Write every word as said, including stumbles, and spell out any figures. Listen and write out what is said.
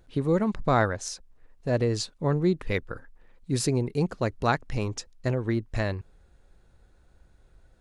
He wrote on papyrus, that is, on reed paper, using an ink like black paint and a reed pen.